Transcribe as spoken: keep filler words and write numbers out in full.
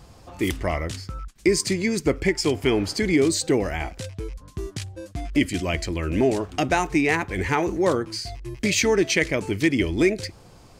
the products is to use the Pixel Film Studios Store app. If you'd like to learn more about the app and how it works, be sure to check out the video linked